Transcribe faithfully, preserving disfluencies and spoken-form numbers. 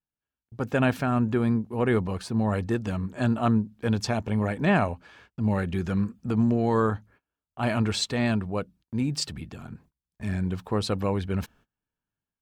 But then I found doing audiobooks, the more I did them, and I'm and it's happening right now, the more I do them, the more I understand what needs to be done. And of course, I've always been a